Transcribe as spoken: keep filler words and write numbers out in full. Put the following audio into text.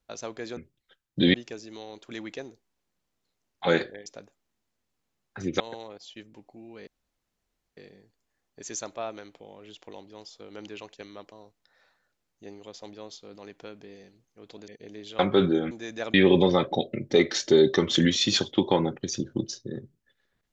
Ah, ça occasionne De huit. quasiment tous les week-ends Ouais, au stade. Les c'est ça. gens euh, suivent beaucoup et, et- et c'est sympa même pour juste pour l'ambiance, euh, même des gens qui aiment ma pain. Il y a une grosse ambiance euh, dans les pubs et, et autour des et les gens Un peu de des derbies. vivre dans un contexte comme celui-ci, surtout quand on apprécie le foot. C'est